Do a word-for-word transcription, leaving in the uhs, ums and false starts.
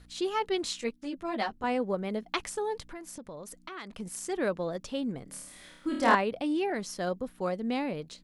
She had been strictly brought up by a woman of excellent principles and considerable attainments, who died a year or so before the marriage.